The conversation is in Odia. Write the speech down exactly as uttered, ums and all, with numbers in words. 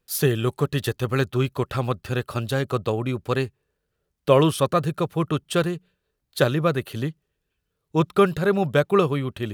ସେ ଲୋକଟି ଯେତେବେଳେ ଦୁଇ କୋଠା ମଧ୍ୟରେ ଖଞ୍ଜା ଏକ ଦଉଡ଼ି ଉପରେ ତଳୁ ଶତାଧିକ ଫୁଟ ଉଚ୍ଚରେ ଚାଲିବା ଦେଖିଲି, ଉତ୍କଣ୍ଠାରେ ମୁଁ ବ୍ୟାକୁଳ ହୋଇଉଠିଲି।